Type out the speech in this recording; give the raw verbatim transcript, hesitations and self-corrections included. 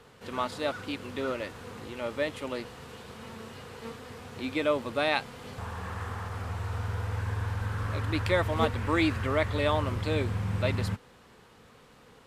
to myself keeping doing it. You know, eventually you get over that. You have to be careful not to breathe directly on them too. They just